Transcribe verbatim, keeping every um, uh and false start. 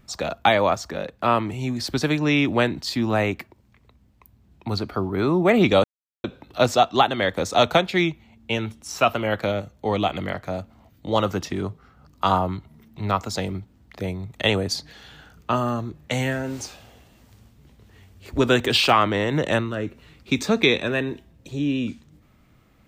ayahuasca. Um, he specifically went to, like, was it Peru? Where did he go? Uh, Latin America, a country in South America or Latin America, one of the two. Um, not the same thing. Anyways, um, and with, like, a shaman, and, like, he took it, and then he